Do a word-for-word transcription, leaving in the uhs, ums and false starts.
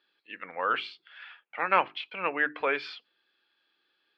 even worse. I don't know, just been in a weird place.